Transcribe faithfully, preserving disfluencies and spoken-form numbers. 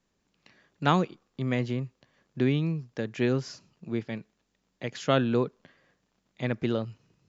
Now imagine doing the drills with an extra load and a pillar